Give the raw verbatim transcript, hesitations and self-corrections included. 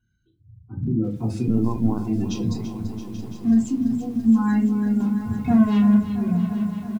Mă simt în loc mai energetic. Mă simt mult mai...